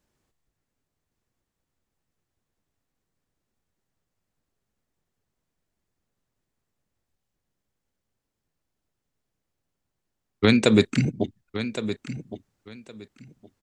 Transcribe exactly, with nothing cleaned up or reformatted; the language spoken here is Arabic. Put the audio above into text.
وانت بت وانت بت وانت بت